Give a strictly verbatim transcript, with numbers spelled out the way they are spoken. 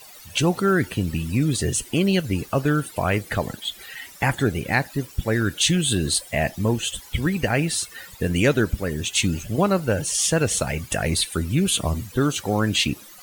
Joker can be used as any of the other five colors. After the active player chooses at most three dice, then the other players choose one of the set-aside dice for use on their scoring sheet.